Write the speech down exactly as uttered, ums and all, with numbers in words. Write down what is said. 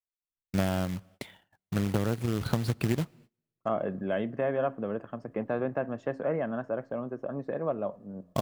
من من الدوريات الخمسة الكبيرة. اه اللعيب بتاعي بيلعب في دوريات الخمسة الكبيرة. انت انت هتمشيها سؤال يعني، انا اسالك سؤال وانت تسالني سؤال ولا